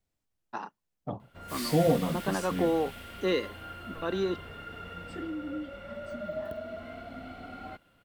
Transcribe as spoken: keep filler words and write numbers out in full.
ああ、あそうなの、なかなかこう、ええ、バリエーション